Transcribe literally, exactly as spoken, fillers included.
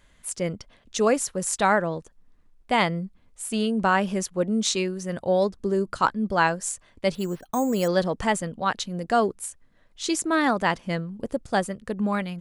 Joyce was startled. Then, seeing by his wooden shoes and old blue cotton blouse that he was only a little peasant watching the goats, she smiled at him with a pleasant good morning.